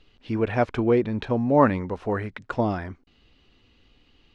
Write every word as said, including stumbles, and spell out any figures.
He would have to wait until morning before he could climb.